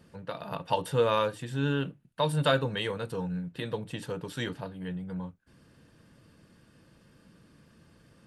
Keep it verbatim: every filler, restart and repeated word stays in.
宏达啊、跑车啊，其实到现在都没有那种电动汽车，都是有它的原因的嘛。